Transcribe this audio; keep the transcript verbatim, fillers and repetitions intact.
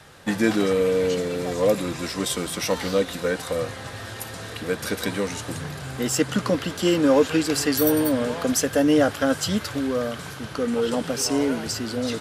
L'idée de, voilà, de, de jouer ce, ce championnat qui va être, qui va être très très dur jusqu'au bout. Et c'est plus compliqué une reprise de saison comme cette année après un titre ou, ou comme l'an passé ou les saisons